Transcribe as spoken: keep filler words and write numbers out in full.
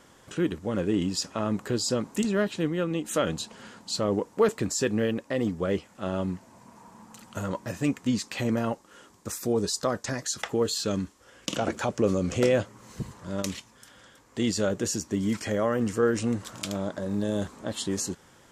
included one of these um, because um, these are actually real neat phones, so worth considering anyway. Um, um, I think these came out before the StarTACs, of course. Um, got a couple of them here. Um, these uh, this is the U K orange version, uh, and uh, actually this is